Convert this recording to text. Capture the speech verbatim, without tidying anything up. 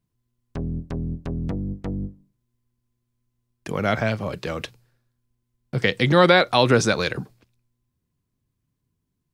Do I not have? Oh, I don't. Okay, ignore that. I'll address that later.